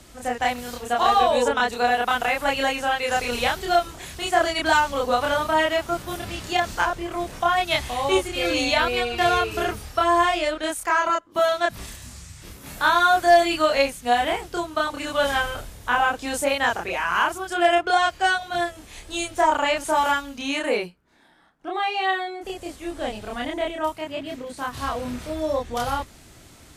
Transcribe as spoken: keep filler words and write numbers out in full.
mencari timing untuk bisa maju. Bisa maju ke depan Rave lagi-lagi sana dia, tapi Liam juga bisa di belakang lo. Gua dalam bahaya Devcross pun demikian, tapi rupanya okay. di sini Liam yang dalam berbahaya, udah sekarat banget. Alderigo X nggak ada yang tumbang begitu dengan R R Q Sena, tapi Ars muncul dari belakang mengincar Rave seorang diri. Lumayan titis juga nih permainan dari Rocket ya, dia berusaha untuk walaupun